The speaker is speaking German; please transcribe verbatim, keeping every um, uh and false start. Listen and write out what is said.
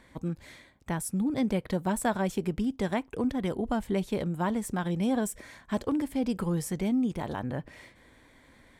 Das nun entdeckte wasserreiche Gebiet direkt unter der Oberfläche im Valles Marineris hat ungefähr die Größe der Niederlande.